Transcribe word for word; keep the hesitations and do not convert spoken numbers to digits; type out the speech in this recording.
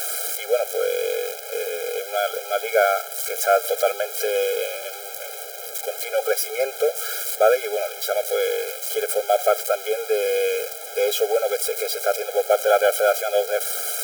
y bueno, pues eh, una, una liga que está totalmente en continuo crecimiento, ¿vale? Y bueno, Linsana pues quiere formar parte también de, de eso bueno que se, que se está haciendo por parte de la Real Federación de